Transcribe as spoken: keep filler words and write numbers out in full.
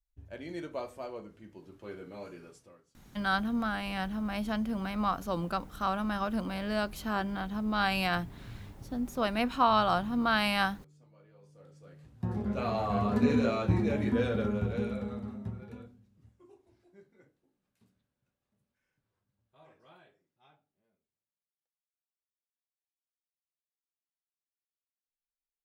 and you need about five other people to play the melody that starts นะทำไมอ่ะทำไมฉันถึงไม่เหมาะสมกับเขาทำไมเขาถึงไม่เลือกฉันอ่ะทำไมอ่ะฉันสวยไม่พอเหรอทำไมอ่ะ